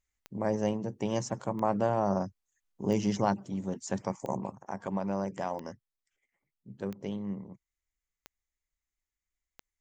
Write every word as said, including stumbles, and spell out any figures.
mas ainda tem essa camada legislativa, de certa forma, a camada legal, né? Então tem,